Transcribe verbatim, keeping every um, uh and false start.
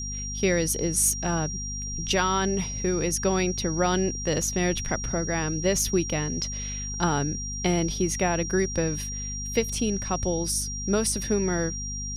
here is is uh, John, who is going to run this marriage prep program this weekend, um, and he's got a group of fifteen couples, most of whom are